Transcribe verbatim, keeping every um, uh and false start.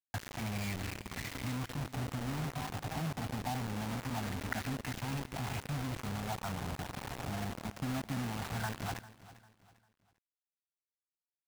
Eh, tenemos un procedimiento que se puede presentar en el momento de la verificación que son corrección de información para la voluntad. Si no tiene que dejar